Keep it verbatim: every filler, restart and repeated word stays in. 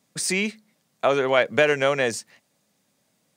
C, otherwise better known as